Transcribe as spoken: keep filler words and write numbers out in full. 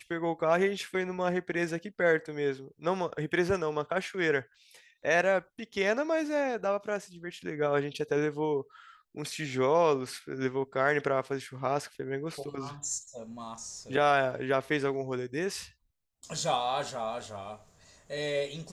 gente pegou o carro e a gente foi numa represa aqui perto mesmo. Não, uma represa não, uma cachoeira. Era pequena, mas é, dava pra se divertir legal. A gente até levou uns tijolos, levou carne pra fazer churrasco, foi bem Pô, gostoso. massa, massa. Já, já fez algum rolê desse? Já, já, já. É,